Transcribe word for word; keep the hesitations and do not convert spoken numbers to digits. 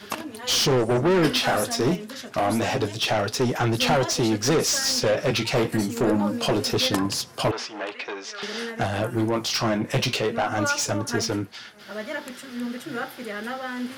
Sure, well, we're a charity. I'm the head of the charity, and the charity exists to educate and inform politicians, policymakers. Uh, we want to try and educate about anti-Semitism.